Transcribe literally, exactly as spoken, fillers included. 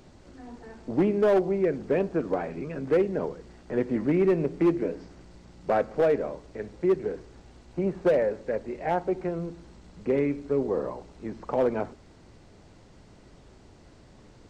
We know we invented writing, and they know it. And if you read in the Phaedrus by Plato, in Phaedrus, he says that the Africans gave the world. He's calling us